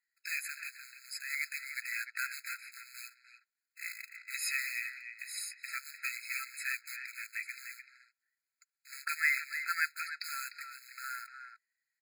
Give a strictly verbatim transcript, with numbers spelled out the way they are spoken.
Nunca me, nunca me puedo